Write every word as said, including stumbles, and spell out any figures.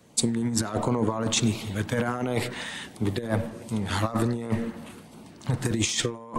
se mění zákon o válečných veteránech, kde hlavně tedy šlo